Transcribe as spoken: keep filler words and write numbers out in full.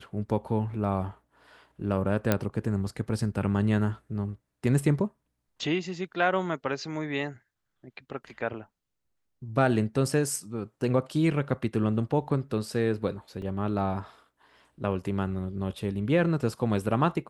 un poco la, la obra de teatro que tenemos que presentar mañana. ¿No? ¿Tienes tiempo? Sí, sí, sí, claro, me parece muy bien. Hay que practicarla. Vale, entonces eh, tengo aquí recapitulando un poco, entonces, bueno, se llama la, la última no- noche del invierno, entonces como es dramático.